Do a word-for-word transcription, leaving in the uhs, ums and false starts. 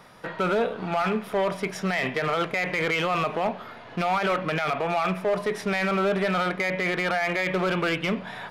അടുത്തത് one four six nine general കാറ്റഗറിയിൽ വന്നപ്പോൾ നോ അലോട്ട്മെന്റ് ആണ്. അപ്പോൾ വൺ ഫോർ സിക്സ് നയൻ എന്നുള്ളത് ഒരു ജനറൽ കാറ്റഗറി റാങ്ക് ആയിട്ട് വരുമ്പോഴേക്കും